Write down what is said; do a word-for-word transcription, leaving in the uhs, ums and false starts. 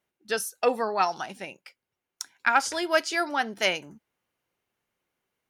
just overwhelm, I think. Ashley, what's your one thing?